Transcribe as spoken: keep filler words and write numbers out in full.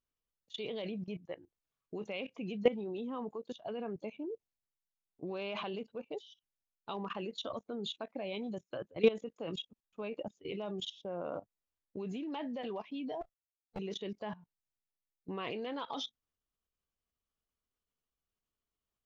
شيء غريب جدًا، وتعبت جدًا يوميها وما كنتش قادرة أمتحن، وحليت وِحِش أو ما حليتش أصلًا مش فاكرة يعني، بس تقريبًا سِبت مش شوية أسئلة مش ودي المادة الوحيدة اللي شِلتها، مع إن أنا أش